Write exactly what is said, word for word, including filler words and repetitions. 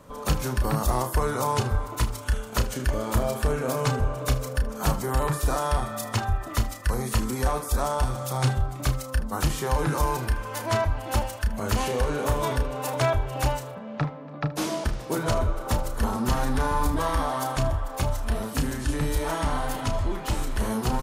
You better follow me. You better follow me. I'll be rockstar when you see me outside. Man, you show long. Man, you show long. Pull up, call my number.